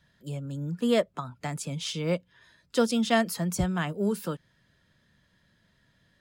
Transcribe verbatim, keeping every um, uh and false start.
也名列榜单前十。旧金山存钱买屋所